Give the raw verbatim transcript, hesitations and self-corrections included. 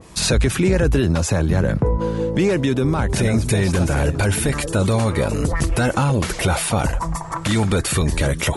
Söker flera drivna säljare. Vi erbjuder marknadens... Tänk dig den där perfekta dagen där allt klaffar. Jobbet funkar klockan.